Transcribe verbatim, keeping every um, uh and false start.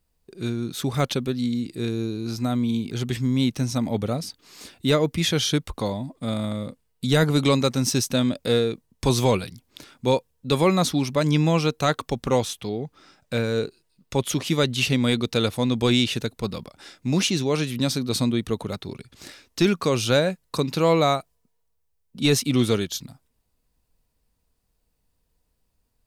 y, słuchacze byli y, z nami, żebyśmy mieli ten sam obraz. Ja opiszę szybko, y, jak wygląda ten system y, pozwoleń, bo dowolna służba nie może tak po prostu y, podsłuchiwać dzisiaj mojego telefonu, bo jej się tak podoba. Musi złożyć wniosek do sądu i prokuratury. Tylko że kontrola jest iluzoryczna.